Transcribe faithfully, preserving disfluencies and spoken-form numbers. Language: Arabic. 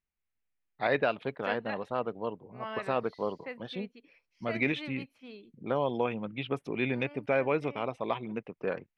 عادي على فكره، عادي، انا بساعدك برضو، انا بساعدك معلش برضو، ماشي. شات ما تجيليش جي بي تي. تي. لا والله ما تجيش بس تقولي لي النت بتاعي بايظ وتعالى صلح لي النت بتاعي.